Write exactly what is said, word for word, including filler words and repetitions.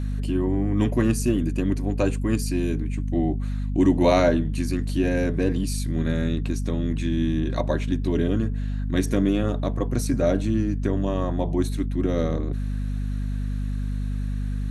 que eu não conheci ainda, e tenho muita vontade de conhecer, do tipo, Uruguai, dizem que é belíssimo, né, em questão de a parte litorânea, mas também a, a própria cidade tem uma, uma boa estrutura